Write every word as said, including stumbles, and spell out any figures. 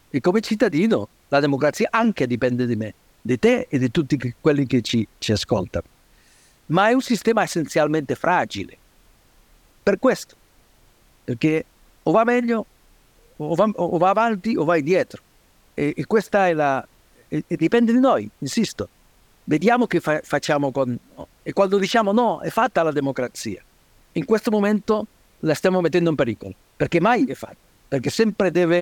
E come cittadino la democrazia anche dipende di me, di te e di tutti quelli che ci, ci ascoltano. Ma è un sistema essenzialmente fragile. Per questo. Perché o va meglio, o va, o va avanti, o va indietro. E, e questa è la... E, e dipende di noi, insisto. Vediamo che fa, facciamo con... E quando diciamo no, è fatta la democrazia. In questo momento la stiamo mettendo in pericolo. Perché mai è fatta. Perché sempre deve